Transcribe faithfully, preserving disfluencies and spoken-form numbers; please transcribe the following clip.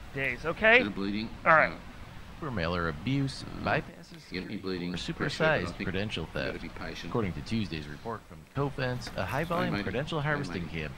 days, okay? Instead of bleeding. All right. Uh, For mailer abuse, uh, bypasses, get me bleeding, or supersized credential theft. According to Tuesday's report from CoFence, a high-volume credential harvesting campaign